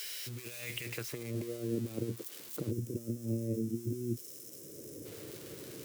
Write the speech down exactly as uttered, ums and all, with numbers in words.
भी रहा है कि कैसे इंडिया या भारत काफ़ी पुराना है, ये भी